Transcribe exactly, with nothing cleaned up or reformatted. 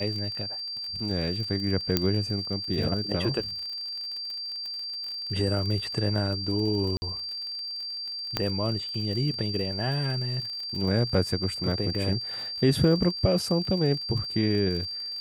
né, cara? É, já pegou, já, pegou, já sendo campeão geralmente e tal. O tre... Geralmente o treinador demora um tiquinho ali pra engrenar, né? Não é? Pra se acostumar com o time. Isso foi uma preocupação também, porque